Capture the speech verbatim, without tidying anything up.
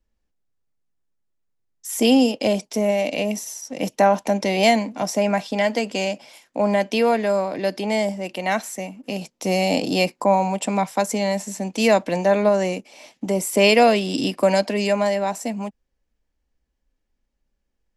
Sí, este es, está bastante bien. O sea, imagínate que un nativo lo, lo tiene desde que nace, este, y es como mucho más fácil en ese sentido, aprenderlo de, de cero y, y con otro idioma de base es mucho